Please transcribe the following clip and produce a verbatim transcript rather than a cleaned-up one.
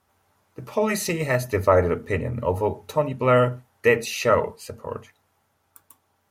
The policy has divided opinion over Tony Blair's "Dead Show" support.